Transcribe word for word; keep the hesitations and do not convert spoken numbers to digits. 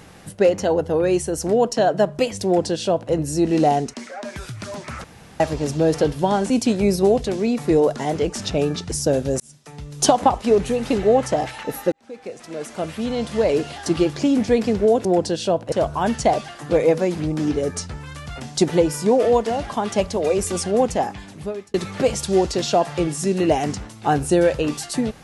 Better with Oasis Water, the best water shop in Zululand. Africa's most advanced easy-to-use water refill and exchange service. Top up your drinking water. It's the quickest, most convenient way to get clean drinking water. Water shop on tap wherever you need it. To place your order, contact Oasis Water, voted best water shop in Zululand on zero eight two